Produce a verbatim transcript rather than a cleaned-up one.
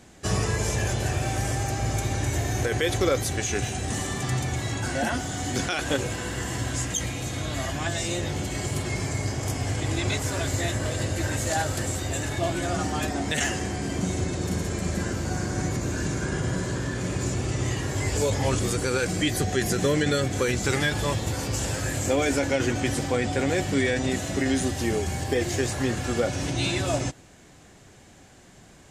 Ты опять куда-то спешишь? Да? Да. Ну, нормально едем. Лимит сорок пять, один пятьдесят. Это вполне нормально. Вот можно заказать пиццу Pizza Domino по интернету. Давай закажем пиццу по интернету, и они привезут ее пять-шесть миль туда.